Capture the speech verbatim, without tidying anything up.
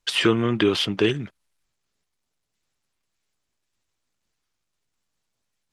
Versiyonunu diyorsun değil mi?